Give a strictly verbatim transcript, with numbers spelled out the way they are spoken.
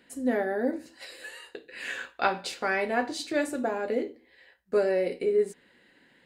nerve. I'm trying not to stress about it, but it is